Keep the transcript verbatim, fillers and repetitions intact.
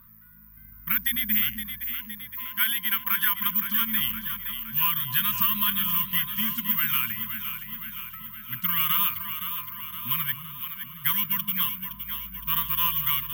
ప్రతినిధి కలిగిన ప్రజా ప్రభుత్వాన్ని వారు జనసామాన్యంలోకి తీసుకువెళ్ళాలి. మిత్రులారా, మనది గర్వపడుతున్నాం తరతరాలుగా